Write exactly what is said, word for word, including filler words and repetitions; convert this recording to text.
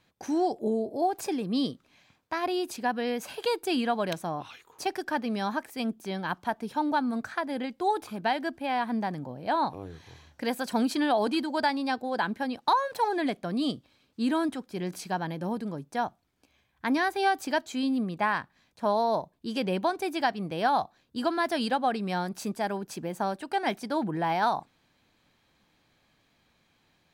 구오오칠님이 딸이 지갑을 세 개째 잃어버려서 아이고. 체크카드며 학생증, 아파트 현관문 카드를 또 재발급해야 한다는 거예요. 아이고. 그래서 정신을 어디 두고 다니냐고 남편이 엄청 혼을 냈더니 이런 쪽지를 지갑 안에 넣어둔 거 있죠. 안녕하세요. 지갑 주인입니다. 저 이게 네 번째 지갑인데요. 이것마저 잃어버리면 진짜로 집에서 쫓겨날지도 몰라요.